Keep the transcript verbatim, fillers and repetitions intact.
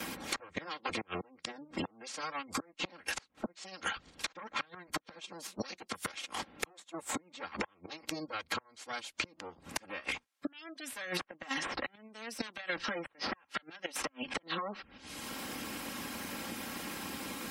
If you're not looking on LinkedIn, you'll miss out on great candidates. Like Sandra, start hiring professionals like a professional. Post your free job on linkedin.com slash people today. Man deserves the best, and there's no better place to shop for Mother's Day than Whole Foods.